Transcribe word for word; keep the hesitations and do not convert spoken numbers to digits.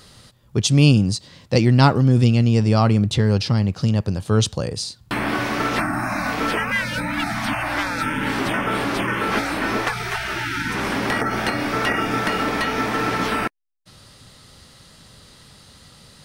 which means that you're not removing any of the audio material trying to clean up in the first place.